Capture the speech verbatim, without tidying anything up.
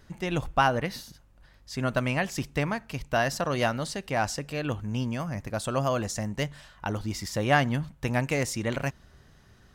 los padres, sino también al sistema que está desarrollándose, que hace que los niños, en este caso los adolescentes, a los dieciséis años, tengan que decir el resto.